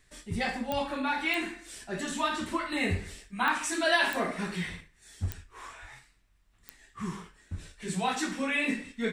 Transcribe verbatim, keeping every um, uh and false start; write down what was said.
If you have to walk them back in, I just want you putting in maximal effort. Okay. Because what you put in, you're